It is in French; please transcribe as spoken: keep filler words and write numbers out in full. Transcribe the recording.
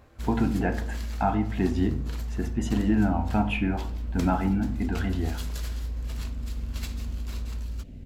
Autodidacte, Harry Plézier s'est spécialisé dans la peinture de marine et de rivière.